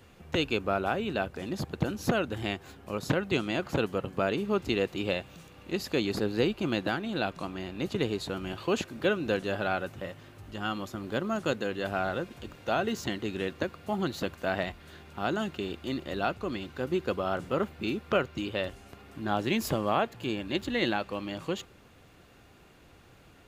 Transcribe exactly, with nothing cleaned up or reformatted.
कुत्ते के बालाई इलाके निस्बतन सर्द हैं और सर्दियों में अक्सर बर्फबारी होती रहती है। इसका यूसुफजई के मैदानी इलाकों में निचले हिस्सों में खुश्क गर्म दर्जा हरारत है, जहां मौसम गर्मा का दर्जा हरारत इकतालीस सेंटीग्रेड तक पहुंच सकता है। हालांकि इन इलाकों में कभी कभार बर्फ़ भी पड़ती है। नाज़रीन, सवात के निचले इलाकों में खुश्क